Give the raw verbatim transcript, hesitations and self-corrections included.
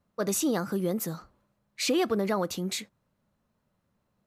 我的信仰和原则，谁也不能让我停止。